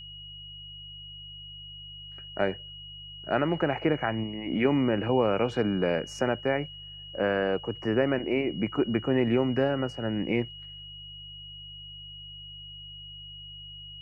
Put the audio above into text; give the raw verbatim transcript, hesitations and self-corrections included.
ايوه. انا ممكن احكي لك عن يوم اللي هو راس السنه بتاعي. آه كنت دايما ايه بيكو- بيكون اليوم ده مثلا ايه